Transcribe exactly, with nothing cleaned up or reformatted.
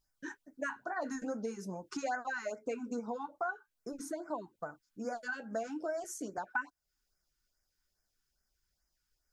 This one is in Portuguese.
Praia de nudismo, que ela é, tem de roupa e sem roupa. E ela é bem conhecida. A